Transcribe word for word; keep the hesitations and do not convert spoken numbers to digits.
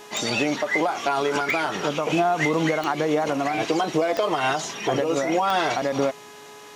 Junjing Petulak Kalimantan. Contohnya burung jarang ada ya teman-teman. Nah, cuman dua ekor mas. Ada dua. Semua. Ada dua.